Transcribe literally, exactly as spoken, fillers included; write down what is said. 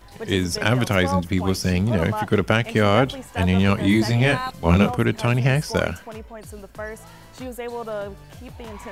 is advertising to people saying, you know, if you've got a backyard and you're not using it, why not put a tiny house there? She was able to keep the